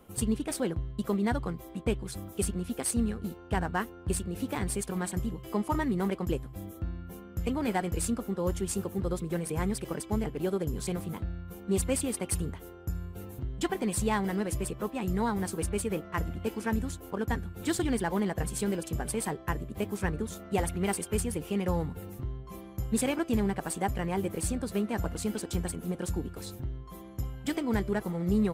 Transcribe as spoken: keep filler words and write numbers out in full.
significa suelo, y combinado con Pithecus, que significa simio, y Kadabá, que significa ancestro más antiguo, conforman mi nombre completo. Tengo una edad entre cinco punto ocho y cinco punto dos millones de años que corresponde al periodo del Mioceno final. Mi especie está extinta. Yo pertenecía a una nueva especie propia y no a una subespecie del Ardipithecus ramidus, por lo tanto, yo soy un eslabón en la transición de los chimpancés al Ardipithecus ramidus y a las primeras especies del género Homo. Mi cerebro tiene una capacidad craneal de trescientos veinte a cuatrocientos ochenta centímetros cúbicos. Yo tengo una altura como un niño,